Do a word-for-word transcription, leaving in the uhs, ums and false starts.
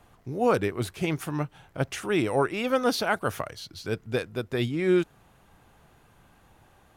wood. It was came from a, a tree, or even the sacrifices that, that, that they used